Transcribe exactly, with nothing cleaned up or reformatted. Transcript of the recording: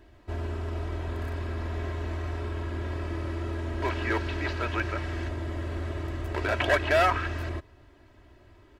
Ok, optimiste ce truc là. On est à trois quarts.